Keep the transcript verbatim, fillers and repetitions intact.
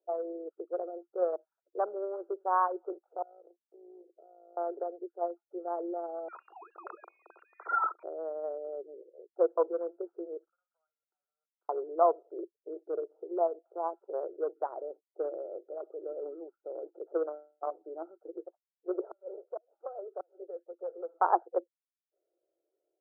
sei sicuramente la musica, i concerti, eh, grandi festival, eh, che ovviamente si l'hobby per eccellenza, che è viaggiare, che però quello è un lusso, oltre che un hobby, no? Perché dobbiamo avere il tempo e i soldi per poterlo fare.